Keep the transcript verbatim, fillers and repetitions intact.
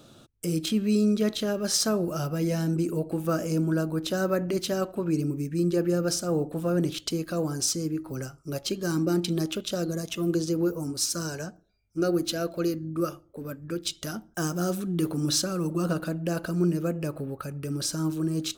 Ekibinja ky'abasawo abayambi okuva e Mulago kyabadde kyakubiri mu bibinja by'abasawo okuvayo ne kiteeka wansi ebikola nga kigamba nti nakyo kyagala kyongezebwe omusaala nga bwe kyakoleddwa ku baddokita abaavudde ku musaala ogw'akakadde akamu ne badda ku bukadde musanvu n'ekitono.